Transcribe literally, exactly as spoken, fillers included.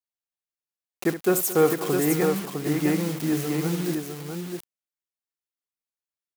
gibt es zwölf Kollegen, die gegen diese mündliche